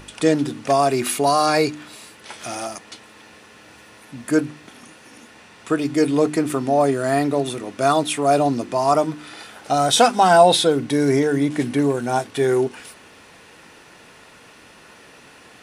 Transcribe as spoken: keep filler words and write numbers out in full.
extended body fly. Uh, good, pretty good looking from all your angles. It'll bounce right on the bottom. Uh, something I also do here, you can do or not do.